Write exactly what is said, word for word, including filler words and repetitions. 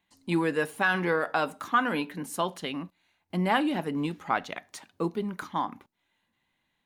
You were the founder of Connery Consulting, and now you have a new project, OpenComp.